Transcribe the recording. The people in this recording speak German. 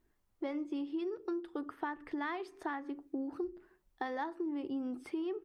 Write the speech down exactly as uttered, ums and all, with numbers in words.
Wenn Sie Hin- und Rückfahrt gleichzeitig buchen, erlassen wir Ihnen zehn